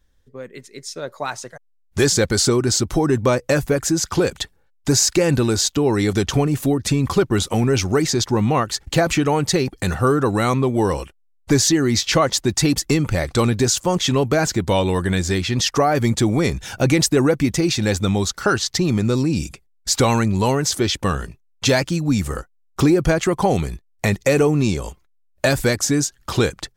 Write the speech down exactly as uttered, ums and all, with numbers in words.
but it's it's a classic. This episode is supported by F X's Clipped, the scandalous story of the twenty fourteen Clippers owner's racist remarks captured on tape and heard around the world. The series charts the tape's impact on a dysfunctional basketball organization striving to win against their reputation as the most cursed team in the league. Starring Lawrence Fishburne, Jackie Weaver, Cleopatra Coleman, and Ed O'Neill. F X's Clipped,